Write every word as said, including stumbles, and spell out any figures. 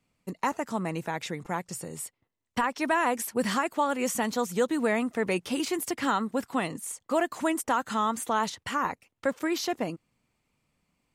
and ethical manufacturing practices. Pack your bags with high-quality essentials you'll be wearing for vacations to come with Quince. Go to quince dot com slash pack for free shipping.